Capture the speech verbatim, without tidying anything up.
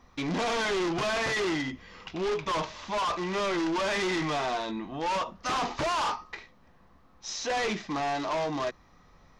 No way! What the fuck? No way, man! What the fuck? Safe, man. Oh my